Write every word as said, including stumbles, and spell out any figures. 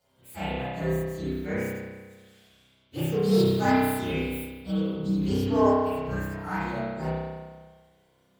Sorry about those two first. This will be a fun series, and it will be visual as opposed to audio, but